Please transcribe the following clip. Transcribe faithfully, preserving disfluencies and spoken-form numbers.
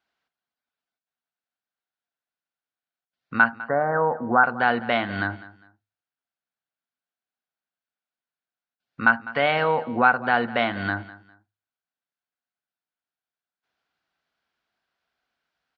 Matteo guarda il Ben. Matteo guarda il Ben.